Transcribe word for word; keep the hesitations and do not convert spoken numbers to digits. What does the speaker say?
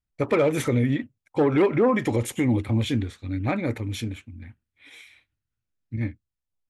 やっぱりあれですかね、いこう、料料理とか作るのが楽しいんですかね。何が楽しいんでしょうね。ね。